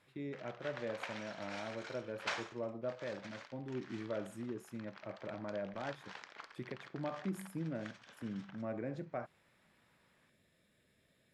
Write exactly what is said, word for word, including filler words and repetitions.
que atravessa, né? A água atravessa para o outro lado da pedra, mas quando esvazia, assim, a, a, a maré baixa, fica tipo uma piscina, assim, uma grande parte